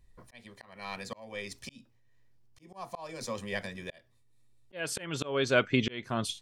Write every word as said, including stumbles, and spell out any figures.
Thank you for coming on. As always, Pete, people want to follow you on social media. How can they do that? Yeah, same as always at P J Constantine.